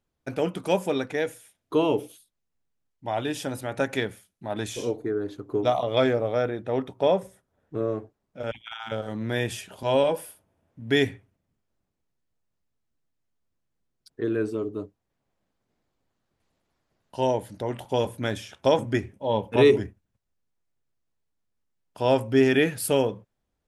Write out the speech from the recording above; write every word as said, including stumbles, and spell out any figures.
انت قلت قاف ولا كاف؟ قاف. معلش انا سمعتها كاف، معلش. قاف يا باشا، لا قاف. اغير اغير، انت قلت قاف. اه. آه ماشي، خاف. ب. ايه الليزر ده؟ قاف، انت قلت قاف، ماشي قاف ب. اه ر. قاف ب. قاف ب ر صاد.